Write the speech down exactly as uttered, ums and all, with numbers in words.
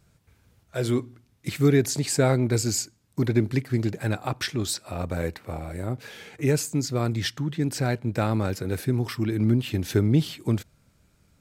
Also ich würde jetzt nicht sagen, dass es unter dem Blickwinkel einer Abschlussarbeit war. Ja. Erstens waren die Studienzeiten damals an der Filmhochschule in München für mich und